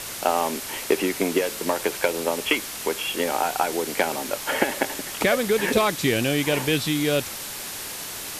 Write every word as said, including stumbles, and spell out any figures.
um, if you can get DeMarcus Cousins on the cheap, which, you know, I, I wouldn't count on, though. Kevin, good to talk to you. I know you got a busy uh